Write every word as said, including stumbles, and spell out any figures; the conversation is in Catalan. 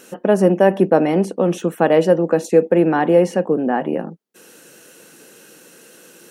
presenta equipaments on s'ofereix educació primària i secundària.